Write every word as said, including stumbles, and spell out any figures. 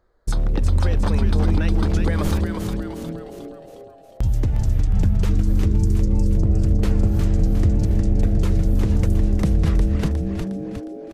It's a crib clean, Gordon Knight, grandma, grandma, grandma.